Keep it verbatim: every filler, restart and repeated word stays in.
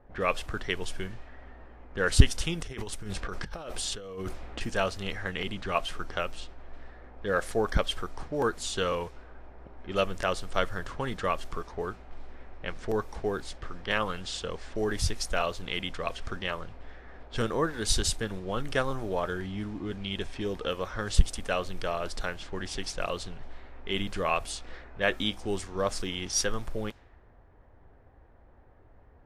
drops per tablespoon. There are sixteen tablespoons per cup, so two thousand eight hundred eighty drops per cups. There are four cups per quart, so eleven thousand five hundred twenty drops per quart. And four quarts per gallon, so forty-six thousand eighty drops per gallon. So in order to suspend one gallon of water, you would need a field of one hundred sixty thousand gauze times forty-six thousand eighty drops. That equals roughly seven point